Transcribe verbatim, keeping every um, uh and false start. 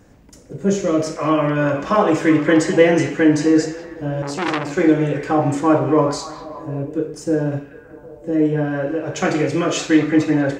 The push rods are uh, partly three D printed, the ends are printed, uh, it's using three millimeter carbon fibre rods, uh, but uh, they uh, are trying to get as much three D printing in as